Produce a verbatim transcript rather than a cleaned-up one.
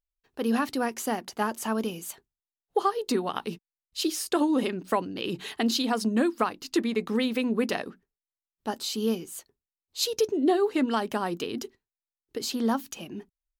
But you have to accept that's how it is. Why do I? She stole him from me, and she has no right to be the grieving widow. But she is. She didn't know him like I did. But she loved him.